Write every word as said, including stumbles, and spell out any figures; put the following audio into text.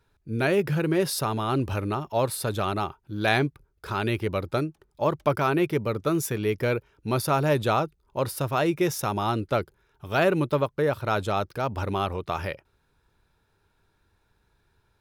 نئے گھر میں سامان بھرنا اور سجانا لیمپ، کھانے کے برتن اور پکانے کے برتن سے لے کر مصالحہ جات اور صفائی کے سامان تک غیر متوقع اخراجات کا بھرمار ہوتا ہے۔